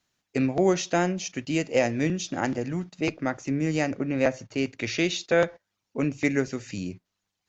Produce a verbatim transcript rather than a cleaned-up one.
Im Ruhestand studiert er in München an der Ludwig-Maximilian-Universität Geschichte und Philosophie.